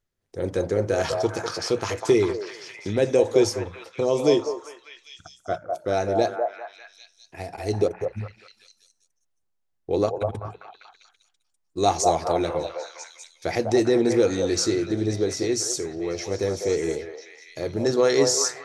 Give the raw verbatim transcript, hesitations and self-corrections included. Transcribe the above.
طب انت انت انت اخترت اخترت حاجتين، الماده وقسمه، فاهم قصدي؟ ف- فيعني لا، هيدوا. والله لحظه واحده اقول لك اهو. فحد ده بالنسبه للسي، دي بالنسبه للسي اس، وشوف هتعمل فيها ايه. آه، بالنسبه للاي اس